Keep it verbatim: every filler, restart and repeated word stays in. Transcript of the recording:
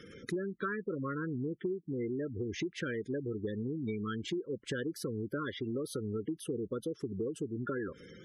इतल्यान कांय प्रमाणात नोकरीक मेळिल्ल्या भौशीक शाळेंतल्या भुरग्यांनी नेमांची औपचारीक संहिता आशिल्लो संघटीत स्वरुपाचो फुटबॉल सोदून काडलो.